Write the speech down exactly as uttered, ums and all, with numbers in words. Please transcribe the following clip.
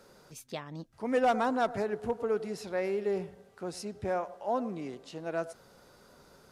cristiani. Come la manna per il popolo di Israele, così per ogni generazione